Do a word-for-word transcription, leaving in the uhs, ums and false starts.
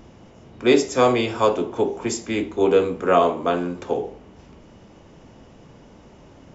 Please tell me how to cook Crispy Golden Brown mantou.